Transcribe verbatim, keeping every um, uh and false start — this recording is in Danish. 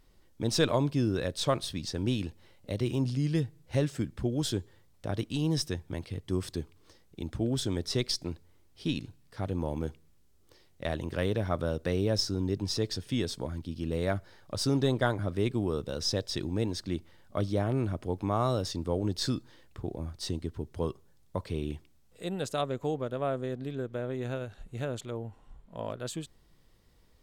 Men selv omgivet af tonsvis af mel, er det en lille, halvfyldt pose, der er det eneste, man kan dufte. En pose med teksten, hel kardemomme. Erling Grete har været bager siden nitten seksogfirs, hvor han gik i lære, og siden dengang har vækkeuret været sat til umenneskelig, og hjernen har brugt meget af sin vågne tid på at tænke på brød og kage. Inden jeg startede ved Coba, der var jeg ved et lille bageri i Haderslev, og der synes